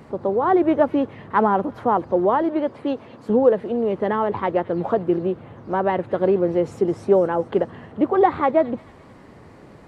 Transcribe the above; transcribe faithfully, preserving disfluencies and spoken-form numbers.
طوالي بقى في عمارة أطفال، طوالي بقت في سهولة في إنه يتناول حاجات المخدر دي، ما بعرف تقريبا زي السيليسيون أو كده، دي كلها حاجات